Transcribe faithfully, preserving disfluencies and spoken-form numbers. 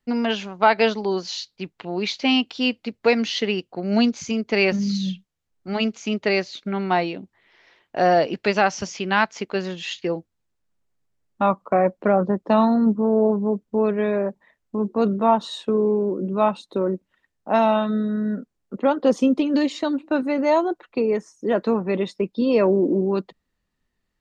numas vagas luzes. Tipo, isto tem aqui, tipo, é mexerico, muitos interesses, Uhum. muitos interesses no meio. Ah, e depois há assassinatos e coisas do estilo. Ok, pronto, então vou, vou pôr, eh, vou pôr debaixo, debaixo do olho. Ahm, Pronto, assim tenho dois filmes para ver dela, porque esse, já estou a ver este aqui, é o, o outro.